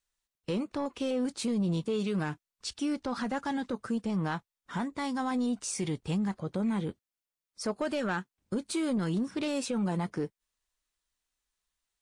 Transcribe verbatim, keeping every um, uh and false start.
円筒形宇宙に似ているが、地球と裸の得意点が反対側に位置する点が異なる。そこでは宇宙のインフレーションがなく、